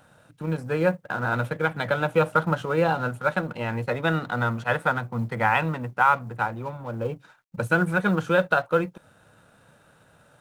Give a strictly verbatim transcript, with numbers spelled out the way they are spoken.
تونس ديّة أنا أنا فاكر إحنا كلنا فيها فراخ مشوية، أنا الفراخ الم يعني تقريبًا أنا مش عارف أنا كنت جعان من التعب بتاع اليوم والّا إيه، بس أنا الفراخ المشوية بتاعة قرية